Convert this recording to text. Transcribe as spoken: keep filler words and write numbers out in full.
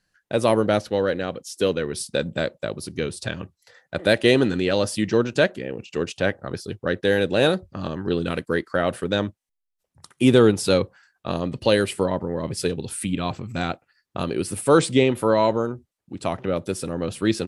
as Auburn basketball right now, but still there was that that that was a ghost town at that game. And then the L S U Georgia Tech game, which Georgia Tech obviously right there in Atlanta, um, really not a great crowd for them either. And so um, the players for Auburn were obviously able to feed off of that. Um, it was the first game for Auburn. We talked about this in our most recent